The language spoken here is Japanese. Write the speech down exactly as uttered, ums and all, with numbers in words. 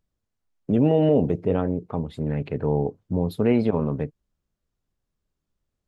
自分ももうベテランかもしれないけど、もうそれ以上のベ